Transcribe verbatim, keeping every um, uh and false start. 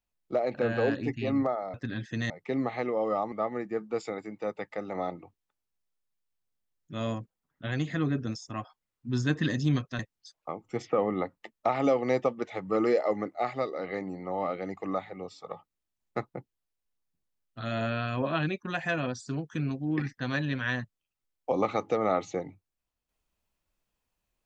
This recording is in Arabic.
لا انت انت آه، قلت ايه تاني؟ كلمة بتاعت الألفينات. كلمة حلوة قوي يا عمرو عمرو دياب ده سنتين تلاتة اتكلم عنه. اه، أغانيه حلوة جدا الصراحة، بالذات القديمة بتاعت. أو كنت لسه اقول لك احلى اغنية طب بتحبها له ايه او من احلى الاغاني ان هو اغانيه كلها حلوة الصراحة. آه، وأغانيه كلها حلوة، بس ممكن نقول تملي معاه. والله خدتها من عرساني.